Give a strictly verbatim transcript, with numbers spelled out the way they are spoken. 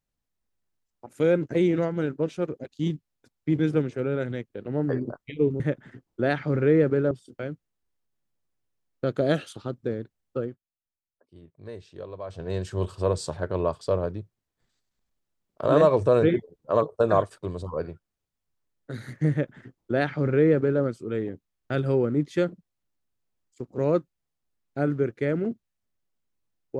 حرفيا اي نوع من البشر اكيد في نسبه مش قليله هناك، لان هم حقيقة. بيقولوا لا حريه بلا، فاهم؟ ده كاحصاء حتى يعني. طيب. اكيد ماشي، يلا بقى عشان ايه نشوف الخساره الساحقه اللي هخسرها دي. انا انا لا غلطان، حريه. انا غلطان اني عرفت المسابقه دي. لا حريه بلا مسؤوليه. هل هو نيتشه، سقراط، ألبر كامو،